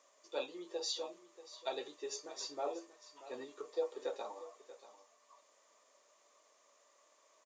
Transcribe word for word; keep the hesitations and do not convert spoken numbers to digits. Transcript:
Principale limitation à la vitesse maximale qu'un hélicoptère peut atteindre.